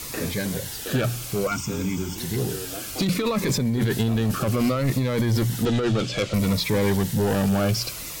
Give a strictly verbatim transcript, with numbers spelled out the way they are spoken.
agenda yeah. for us as leaders to deal with. Do you feel like it's a never-ending problem though? You know, there's a, the movement's happened in Australia with war on waste.